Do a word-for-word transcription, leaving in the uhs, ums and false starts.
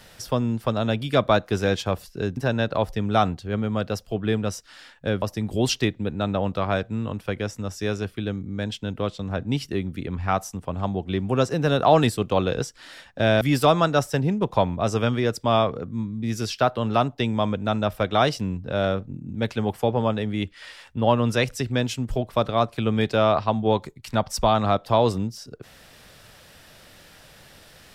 von, von einer Gigabyte-Gesellschaft, äh, Internet auf dem Land. Wir haben immer das Problem, dass äh, wir aus den Großstädten miteinander unterhalten und vergessen, dass sehr, sehr viele Menschen in Deutschland halt nicht irgendwie im Herzen von Hamburg leben, wo das Internet auch nicht so dolle ist. Äh, wie soll man das denn hinbekommen? Also wenn wir jetzt mal äh, dieses Stadt- und Land-Ding mal miteinander vergleichen, äh, Mecklenburg-Vorpommern irgendwie neunundsechzig Menschen pro Quadratkilometer, Hamburg knapp zweieinhalbtausend.